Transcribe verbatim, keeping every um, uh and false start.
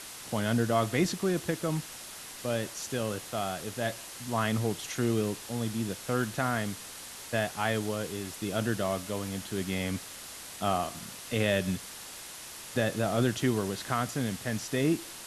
point underdog, basically a pick 'em, but still, if uh, if that line holds true, it'll only be the third time that Iowa is the underdog going into a game, um, and that the other two were Wisconsin and Penn State.